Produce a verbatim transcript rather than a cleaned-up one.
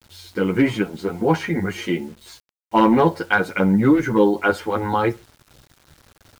televisions and washing machines are not as unusual as one might